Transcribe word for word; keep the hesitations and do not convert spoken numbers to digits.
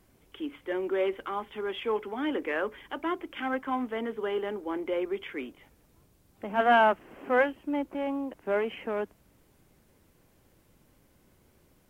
Keith Stonegraves asked her a short while ago about the CARICOM Venezuelan one-day retreat. They had a first meeting, very short